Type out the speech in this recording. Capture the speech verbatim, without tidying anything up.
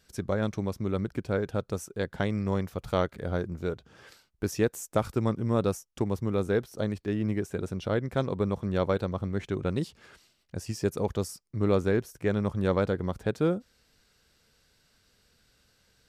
F C Bayern Thomas Müller mitgeteilt hat, dass er keinen neuen Vertrag erhalten wird. Bis jetzt dachte man immer, dass Thomas Müller selbst eigentlich derjenige ist, der das entscheiden kann, ob er noch ein Jahr weitermachen möchte oder nicht. Es hieß jetzt auch, dass Müller selbst gerne noch ein Jahr weitergemacht hätte.